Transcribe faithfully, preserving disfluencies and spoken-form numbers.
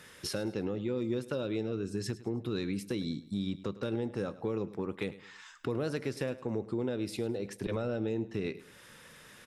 Interesante, ¿no? Yo, yo estaba viendo desde ese punto de vista y, y totalmente de acuerdo, porque por más de que sea como que una visión extremadamente